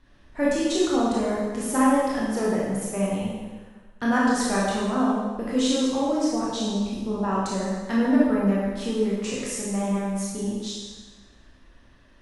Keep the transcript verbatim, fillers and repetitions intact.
Her teacher called her the silent, observant Miss Fanny, and that described her well, because she was always watching people about her and remembering their peculiar tricks of manner and speech.